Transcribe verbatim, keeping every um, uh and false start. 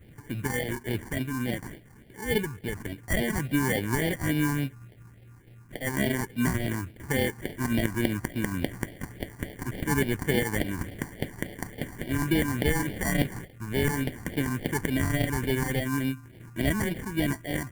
today is something that's a little bit different. I want to do a red onion and then my put in my green peas instead of the pear onion. I'm getting very fast, very thin chicken ahead of the red onion, and I'm actually going to add